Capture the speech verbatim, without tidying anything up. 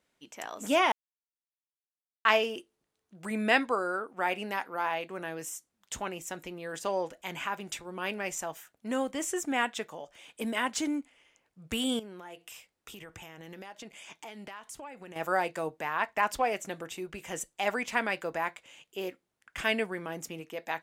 details. Yeah. I remember riding that ride when I was twenty something years old and having to remind myself, no, this is magical. Imagine being like Peter Pan and imagine. And that's why whenever I go back, that's why it's number two, because every time I go back, it kind of reminds me to get back